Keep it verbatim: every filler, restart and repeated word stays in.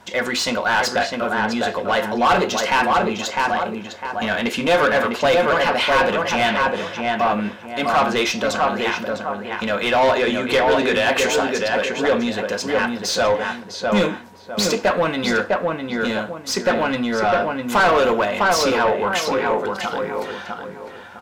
every single aspect of your musical life. A lot of it just happens when you just have it. You know, and if you never ever play, you don't have a habit of jamming. Um, improvisation doesn't really happen. You know, it all you get really good at exercises, but real music doesn't happen. So, you know, stick that one in your, that one in your, you know, stick that one in your, uh, file it away and see how it works for you over time.